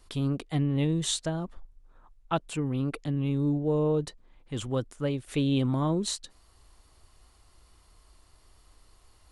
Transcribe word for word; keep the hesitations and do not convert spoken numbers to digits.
making a new step, uttering a new word is what they fear most.